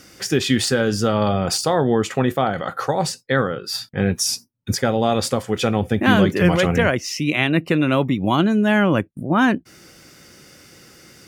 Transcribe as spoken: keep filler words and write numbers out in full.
Next issue says uh, Star Wars twenty-five Across Eras, and it's it's got a lot of stuff which I don't think yeah, you like too much right on there. Here. I see Anakin and Obi-Wan in there. Like what?